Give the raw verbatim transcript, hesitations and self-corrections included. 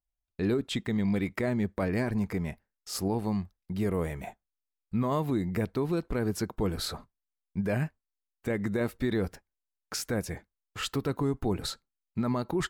Летчиками, моряками, полярниками, словом, героями. Ну а вы готовы отправиться к полюсу? Да? Тогда вперед. Кстати, что такое полюс? На макушке